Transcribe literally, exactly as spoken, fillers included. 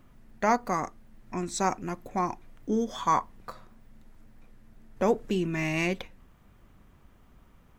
Taka on sat na kwa uhak. Don't be mad.